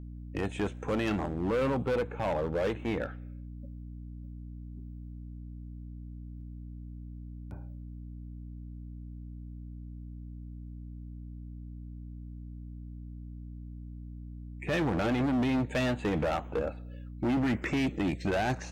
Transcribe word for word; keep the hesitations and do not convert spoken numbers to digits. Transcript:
It's just putting in a little bit of color right here. Okay, we're not even being fancy about this. We repeat the exact